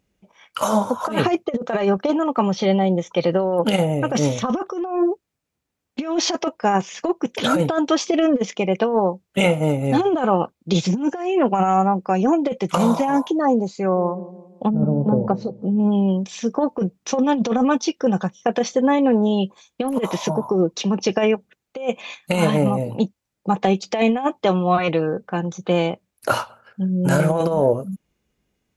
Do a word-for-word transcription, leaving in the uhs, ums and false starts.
ああ、そっからはい。入ってるから余計なのかもしれないんですけれど、えなんかえええ。砂漠の描写とかすごく淡はい。々としてるんですけれど、ええええええ。なんだろう、リズムがいいのかな、なんか読んでて全然飽きあないんですよ。うあ、なるん、ほなんかそうど。ーん、すごくそんなにドラマチックな書き方してないのに、読んでてすごはあ。く気持ちが良くて、えええああ、もう、えええ。いまた行きたいなって思える感じで、あ、うーなるほん。ど。